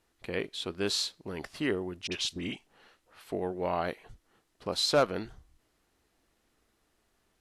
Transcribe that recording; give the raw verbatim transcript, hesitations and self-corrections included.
Okay, so this length here would just be four y plus seven